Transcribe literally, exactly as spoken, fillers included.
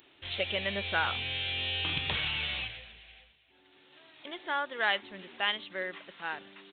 chicken in asal. Inasal derives from the Spanish verb asar,